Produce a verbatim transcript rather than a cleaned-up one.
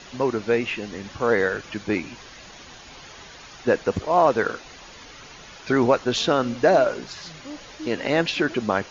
motivation in prayer to be that the Father, through what the Son does, in answer to my